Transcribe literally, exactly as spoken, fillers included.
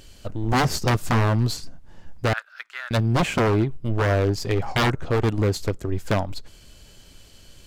list of films that, again, initially was a hard-coded list of three films.